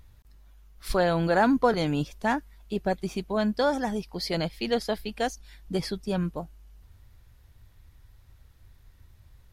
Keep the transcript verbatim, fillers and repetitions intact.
Fue un gran polemista y participó en todas las discusiones filosóficas de su tiempo.